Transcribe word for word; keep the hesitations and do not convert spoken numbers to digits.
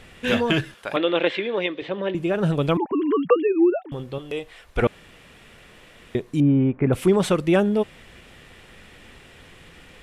No. Cuando nos recibimos y empezamos a litigar nos encontramos con un montón de dudas, un montón de problemas, y que los fuimos sorteando